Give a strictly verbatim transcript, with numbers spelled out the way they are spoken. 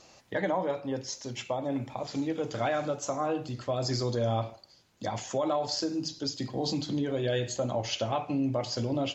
Ja, genau. Wir hatten jetzt in Spanien ein paar Turniere, drei an der Zahl, die quasi so der ja, Vorlauf sind, bis die großen Turniere ja jetzt dann auch starten. Barcelona